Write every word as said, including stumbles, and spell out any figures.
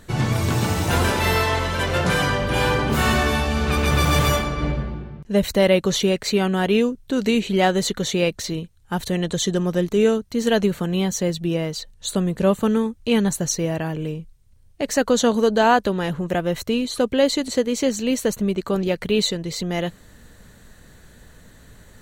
Δευτέρα εικοστή έκτη Ιανουαρίου του δύο χιλιάδες είκοσι έξι. Αυτό είναι το σύντομο δελτίο της ραδιοφωνίας ες μπι ες. Στο μικρόφωνο η Αναστασία Ράλη. εξακόσια ογδόντα άτομα έχουν βραβευτεί στο πλαίσιο της ετήσιας λίστας τιμητικών διακρίσεων της ημέρας